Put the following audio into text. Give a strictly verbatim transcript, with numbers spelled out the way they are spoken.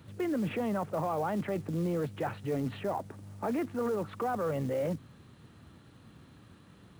spin the machine off the highway and tread for the nearest Just Jeans shop. I get to the little scrubber in there,